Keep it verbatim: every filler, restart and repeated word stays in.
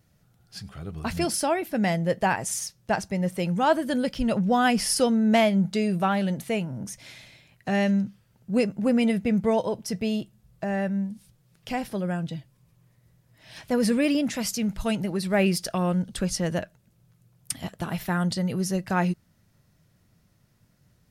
It's incredible. I feel it? sorry for men that that's, that's been the thing. Rather than looking at why some men do violent things, um, w- women have been brought up to be um, careful around you. There was a really interesting point that was raised on Twitter that uh, that I found, and it was a guy who